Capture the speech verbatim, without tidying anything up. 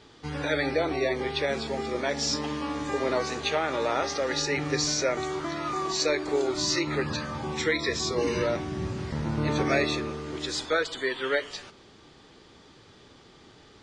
Having done the Angry Transform to the Max from when I was in China last, I received this um, so-called secret treatise or uh, information, which is supposed to be a direct